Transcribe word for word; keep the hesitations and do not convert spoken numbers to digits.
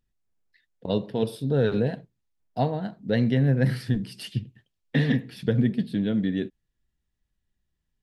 Bal porsu da öyle. Ama ben gene de küçük. Ben de küçüğüm canım. bir